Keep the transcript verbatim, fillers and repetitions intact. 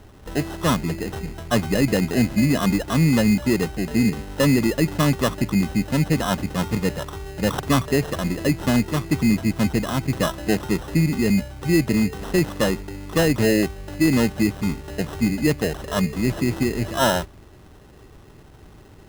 Example tekst. Als jij denkt eens nu aan die online therapie, kan je de uitspraakklachtencommissie van Zuid-Afrika verwittigen. Rechtsklacht aan de uitspraakklachtencommissie van Zuid-Afrika. Test stuur in twee drie zes vijf vijf twee nul twee vier. En stuur je test aan D C C S A.